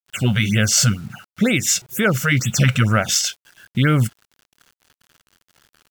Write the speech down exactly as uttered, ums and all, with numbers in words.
We'll be here soon. Please, feel free to take your rest. You've